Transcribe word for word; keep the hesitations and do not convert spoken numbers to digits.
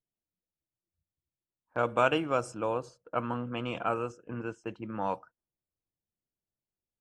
Her body was lost among many others in the city morgue.